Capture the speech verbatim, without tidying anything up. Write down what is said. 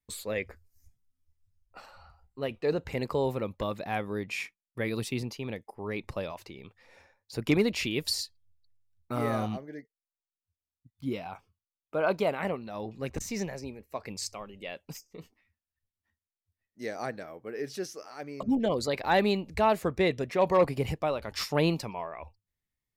like like they're the pinnacle of an above average regular season team and a great playoff team. So give me the Chiefs. Yeah, um, I'm gonna. Yeah, but again, I don't know. Like the season hasn't even fucking started yet. Yeah, I know, but it's just, I mean... Who knows? Like, I mean, God forbid, but Joe Burrow could get hit by, like, a train tomorrow.